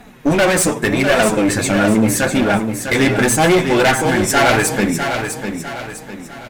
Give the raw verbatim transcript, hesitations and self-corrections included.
Una vez obtenida la autorización administrativa, el empresario podrá comenzar a despedir.